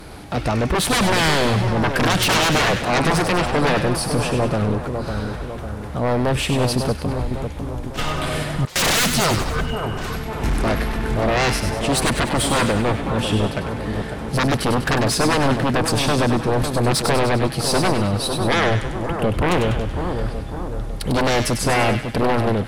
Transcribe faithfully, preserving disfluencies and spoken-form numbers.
A tam je proslavný, nebo kratší oběd, ale ten se to už pozděje, ten si to všiml ten hluk. Ale nevšiml si toto. Tak, hraje se. Číslo pokusu jeden, no, ještě že tak. Zabití rukama sedm, likvidace šest, zabití obsta na skoro, zabití sedmnáct. Wow, to je pohodě. Jdeme cca třináct minut.